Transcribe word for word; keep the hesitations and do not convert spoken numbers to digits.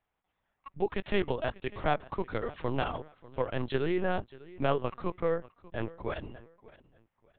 Book a table at the Crab Cooker for now for Angelina, Melva Cooper, and Gwen.